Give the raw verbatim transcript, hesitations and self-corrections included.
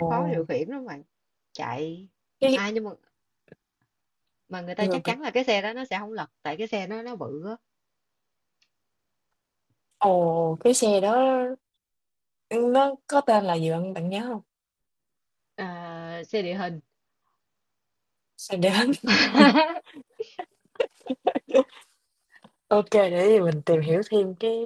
khó điều Ồ, khiển lắm bạn, chạy. cái À nhưng mà mà người ta chắc chắn là cái xe đó nó sẽ không lật, tại cái xe nó nó bự á. ồ cái xe đó nó có tên là gì bạn bạn nhớ không? À, xe địa hình. Xe đến. Ok, để mình tìm hiểu thêm cái